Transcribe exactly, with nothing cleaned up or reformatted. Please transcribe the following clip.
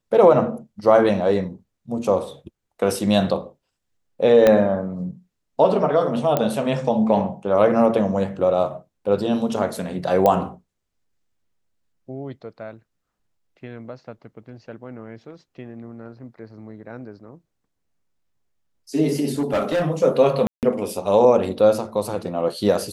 Pero bueno, driving ahí, muchos crecimiento. Eh, Otro mercado que me llama la atención a mí es Hong Kong, que la verdad que no lo tengo muy explorado, pero tienen muchas acciones. Y Taiwán. Uy, total. Tienen bastante potencial. Bueno, esos tienen unas empresas muy grandes, ¿no? Sí, sí, súper. Tienen mucho de todo esto, microprocesadores y todas esas cosas de tecnología, así